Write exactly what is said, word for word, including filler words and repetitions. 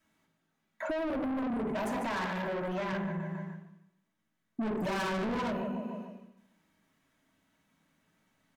เครื่องมือมันหยุดราชการเลยหรือยังหยุดยาวด้วย